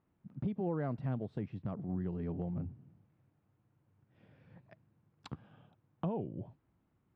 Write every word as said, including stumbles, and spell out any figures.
people around town will say she's not really a woman. Oh.